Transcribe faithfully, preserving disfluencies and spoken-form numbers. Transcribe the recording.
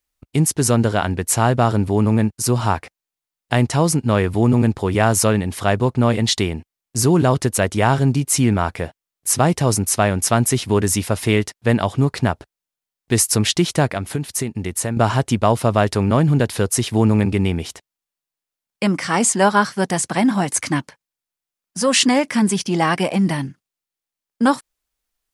Insbesondere an bezahlbaren Wohnungen, so Haag. tausend neue Wohnungen pro Jahr sollen in Freiburg neu entstehen. So lautet seit Jahren die Zielmarke. zweitausendzweiundzwanzig wurde sie verfehlt, wenn auch nur knapp. Bis zum Stichtag am fünfzehnten Dezember hat die Bauverwaltung neunhundertvierzig Wohnungen genehmigt. Im Kreis Lörrach wird das Brennholz knapp. So schnell kann sich die Lage ändern. Noch